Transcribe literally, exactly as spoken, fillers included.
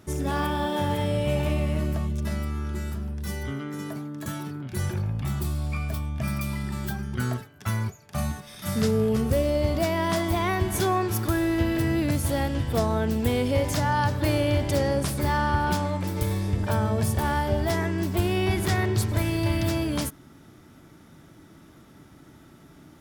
Nun will der Lenz uns grüßen, von Mittag weht es laut, aus allen Wiesen sprießt.